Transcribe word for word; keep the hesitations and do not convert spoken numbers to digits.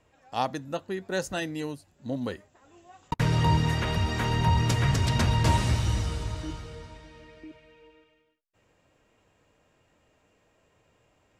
Abid Naqvi, press nine news, Mumbai.